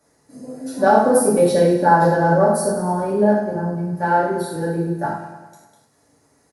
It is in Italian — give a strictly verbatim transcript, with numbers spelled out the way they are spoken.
Dopo si fece aiutare dalla Watson Oil per aumentare le sue abilità.